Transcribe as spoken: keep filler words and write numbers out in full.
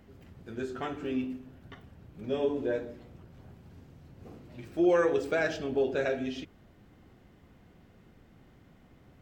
in this country know that before it was fashionable to have yeshiva.